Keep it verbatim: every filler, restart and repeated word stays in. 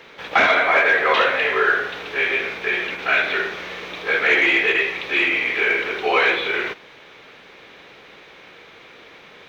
I notified their door and they were, they didn't, they didn't answer. That maybe they, the, the, the boys are